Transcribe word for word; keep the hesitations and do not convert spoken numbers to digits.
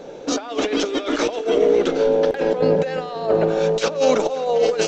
Out into the cold, and from then on, Toad Hall was